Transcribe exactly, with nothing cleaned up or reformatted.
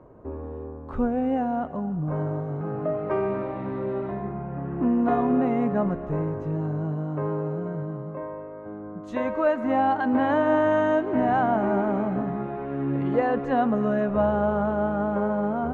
ခွဲရအောင်မှာနောင်နေကမသိကြကြေကွဲစရာအနမ်းများရတမလွယ်ပါ